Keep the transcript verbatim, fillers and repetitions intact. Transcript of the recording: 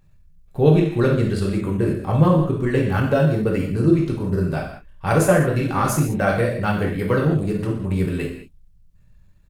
கோவில் குளம் என்று சொல்லிக்கொண்டு அம்மாவுக்கு பிள்ளை நான்தான் என்பதை நிரூபித்துக் கொண்டிருந்தான். அரசாள்வதில் ஆசை உண்டாக நாங்கள் எவ்வளவோ முயன்றும் முடியவில்லை.